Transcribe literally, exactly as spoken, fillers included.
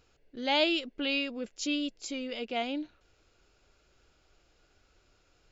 Lay blue with G two again.